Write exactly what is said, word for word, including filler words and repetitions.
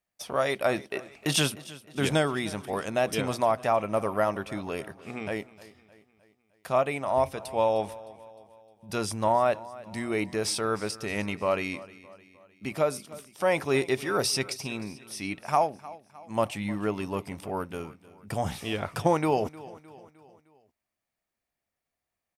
right? I, it, it's just, there's yeah. no reason for it. And that team yeah. was knocked out another round or two later. Mm-hmm. I, cutting off at twelve does not do a disservice to anybody because, frankly, if you're a sixteen seed, how much are you really looking forward to going, yeah. going to a